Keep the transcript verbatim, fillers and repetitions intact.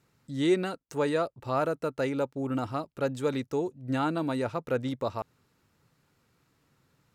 ಯೇನ ತ್ವಯಾ ಭಾರತತೈಲಪೂರ್ಣಃ ಪ್ರಜ್ವಲಿತೋ ಜ್ಞಾನಮಯಃ ಪ್ರದೀಪಃ।